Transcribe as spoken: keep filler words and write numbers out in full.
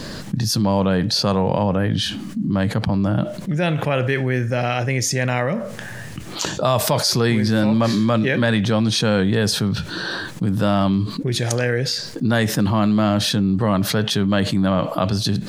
Did some old age, subtle old age makeup on that. You've done quite a bit with, uh, I think it's the N R L. Uh, Fox Leagues and Fox. M- M- yep. Matty John the show, yes, with with um, which are hilarious. Nathan Hindmarsh and Brian Fletcher making them up, up as just